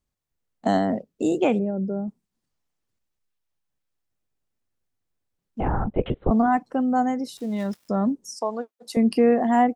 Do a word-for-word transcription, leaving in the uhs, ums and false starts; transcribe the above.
Ee, iyi geliyordu. Ya peki sonu hakkında ne düşünüyorsun? Sonu çünkü her